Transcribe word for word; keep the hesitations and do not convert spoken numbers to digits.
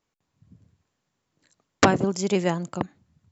павел деревянко